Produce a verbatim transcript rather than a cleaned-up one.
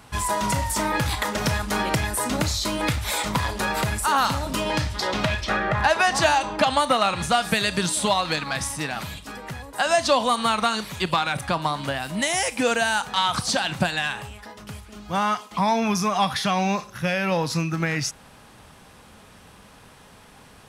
Əvvəlcə komandalarımıza belə bir sual vermək istəyirəm. Əvvəlcə oğlanlardan ibarət komandaya nəyə görə ağ çəlpələr? Mən hamımızın axşamı xeyir olsun demək istəyirəm.